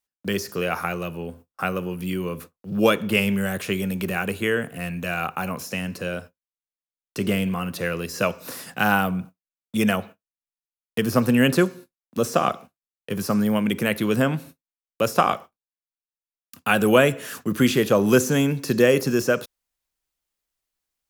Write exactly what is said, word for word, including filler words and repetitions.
basically a high level high level view of what game you're actually going to get out of here, and uh, I don't stand to to gain monetarily. So, um, you know, if it's something you're into, let's talk. If it's something you want me to connect you with him, let's talk. Either way, we appreciate y'all listening today to this episode.